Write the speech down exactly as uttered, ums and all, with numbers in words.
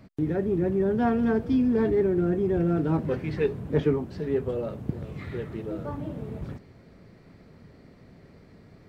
What he said, sería para la pila.